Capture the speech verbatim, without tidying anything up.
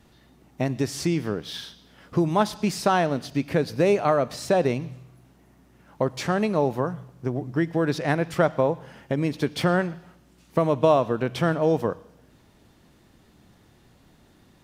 and deceivers, who must be silenced because they are upsetting or turning over. The Greek word is anatrepo. It means to turn from above or to turn over.